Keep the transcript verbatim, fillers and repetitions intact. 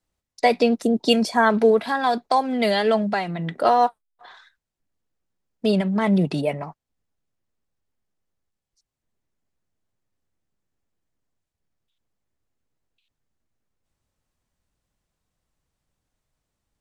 แต่จริงๆกินชาบูถ้าเราต้มเนื้อลงไปมันก็มีน้ำมันอยู่ดีอะเนาะ